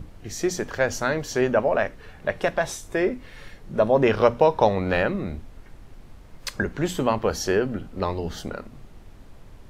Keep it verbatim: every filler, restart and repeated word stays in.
Ici, c'est très simple, c'est d'avoir la, la capacité d'avoir des repas qu'on aime le plus souvent possible dans nos semaines.